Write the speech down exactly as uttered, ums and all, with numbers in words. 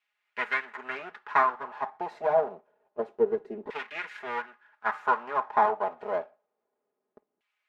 Byddai'n gwneud pawb yn hapus iawn os byddet ti'n codi'r ffôn a ffonio pawb adre.